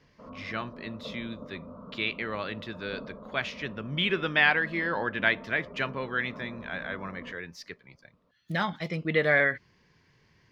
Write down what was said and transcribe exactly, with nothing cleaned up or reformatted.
jump into the game, or into the the question, the meat of the matter here, or did I did I jump over anything? I, I want to make sure I didn't skip anything. No, I think we did our